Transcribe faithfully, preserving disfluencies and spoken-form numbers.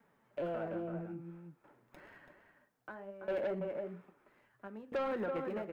Eh, eh, eh, a mí todo lo que tiene que